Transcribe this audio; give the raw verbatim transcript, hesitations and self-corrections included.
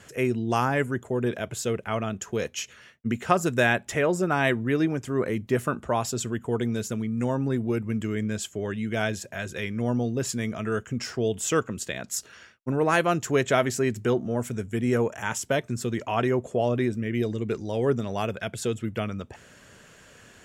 a live recorded episode out on Twitch. And because of that, Tails and I really went through a different process of recording this than we normally would when doing this for you guys as a normal listening under a controlled circumstance. When we're live on Twitch, obviously it's built more for the video aspect, and so the audio quality is maybe a little bit lower than a lot of episodes we've done in the past.